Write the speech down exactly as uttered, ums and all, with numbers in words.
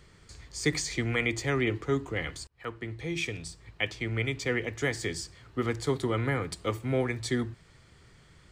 Six humanitarian programs helping patients at humanitarian addresses with a total amount of more than two